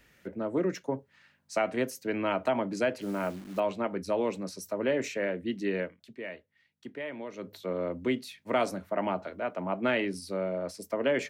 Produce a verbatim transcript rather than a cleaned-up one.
на выручку. Соответственно, там обязательно должна быть заложена составляющая в виде кей пи ай. кей пи ай может быть в разных форматах. Да? Там одна из составляющих